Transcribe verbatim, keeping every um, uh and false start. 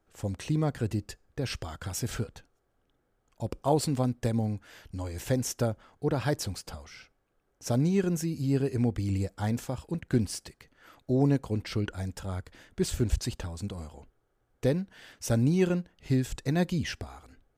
vom Klimakredit der Sparkasse Fürth. Ob Außenwanddämmung, neue Fenster oder Heizungstausch. Sanieren Sie Ihre Immobilie einfach und günstig, ohne Grundschuldeintrag bis fünfzigtausend Euro. Denn Sanieren hilft Energiesparen.